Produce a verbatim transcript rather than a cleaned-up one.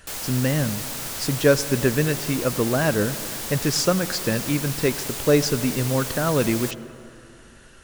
To man suggests the divinity of the latter, and to some extent even takes the place of the immortality which